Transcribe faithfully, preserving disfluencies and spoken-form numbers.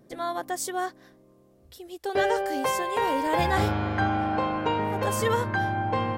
今私は君と長く一緒にはいられない。私は